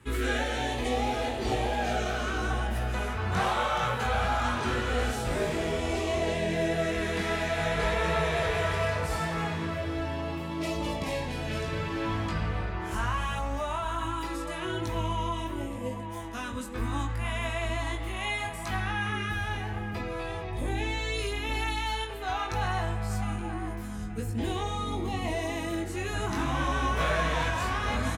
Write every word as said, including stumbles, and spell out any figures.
With no